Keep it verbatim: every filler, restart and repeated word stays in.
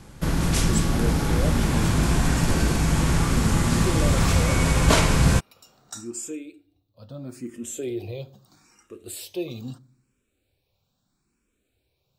You'll see, I don't know if you can see in here, but the steam